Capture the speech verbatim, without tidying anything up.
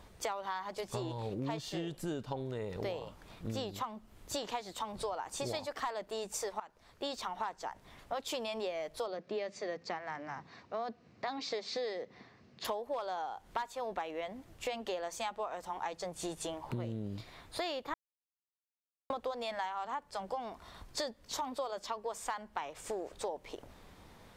教他，他就自己开始、哦、无师自通哎，对，自己创、嗯、自己开始创作了。七岁就开了第一次画第一场画展，然后去年也做了第二次的展览了。然后当时是筹获了八千五百元，捐给了新加坡儿童癌症基金会。嗯、所以他这么多年来哦，他总共制创作了超过三百幅作品。